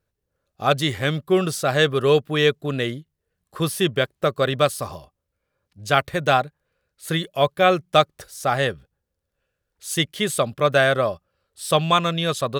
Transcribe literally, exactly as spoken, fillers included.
ଆଜି ହେମକୁଣ୍ଡ ସାହେବ ରୋପୱେକୁ ନେଇ ଖୁସି ବ୍ୟକ୍ତ କରିବା ସହ ଜାଠେଦାର ଶ୍ରୀ ଅକାଲ ତଖ୍‌ତ ସାହେବ, ଶିଖି ସମ୍ପ୍ରଦାୟର ସମ୍ମାନନୀୟ ସଦସ୍ୟ